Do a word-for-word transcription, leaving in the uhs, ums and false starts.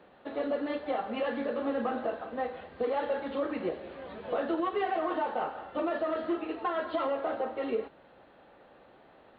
के अंदर नहीं किया, मीरा जी का तो मैंने बंद कर अपने तैयार करके छोड़ भी दिया, परंतु वो भी अगर हो जाता तो मैं समझती हूँ कि कितना अच्छा होता सबके लिए।